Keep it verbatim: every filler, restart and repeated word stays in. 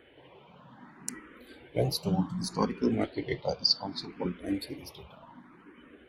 When stored, historical market data is also called time series data.